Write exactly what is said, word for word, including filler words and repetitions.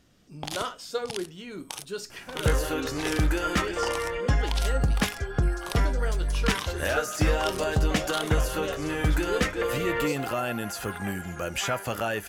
Not so with you. Just kind of it's really heavy. Even around the church. Erst die Arbeit und dann das Vergnügen. Wir gehen rein ins Vergnügen beim Schafferei.